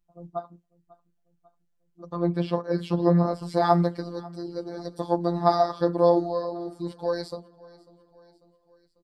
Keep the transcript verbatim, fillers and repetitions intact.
طب انت شو ايه الشغلانة الأساسية عندك اللي بت- اللي بتاخد منها خبرة و- وفلوس كويسة؟